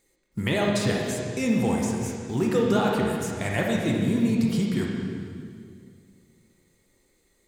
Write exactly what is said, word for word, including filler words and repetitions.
Mail checks, invoices, legal documents, and everything you need to keep your